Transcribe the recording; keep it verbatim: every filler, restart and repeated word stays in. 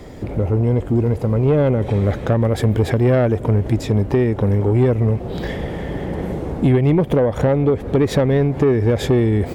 Las reuniones que hubieron esta mañana con las cámaras empresariales, con el P I T C N T, con el gobierno, y venimos trabajando expresamente desde hace